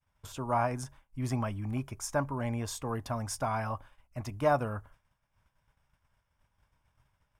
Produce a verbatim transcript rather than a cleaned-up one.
rides using my unique extemporaneous storytelling style, and together